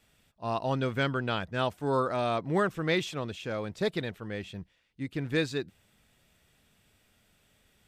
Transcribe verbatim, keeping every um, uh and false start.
uh, on November ninth. Now, for uh, more information on the show and ticket information, you can visit